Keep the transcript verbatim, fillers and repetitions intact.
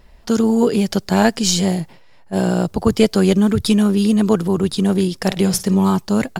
Je to tak, že pokud je to jednodutinový nebo dvoudutinový kardiostimulátor a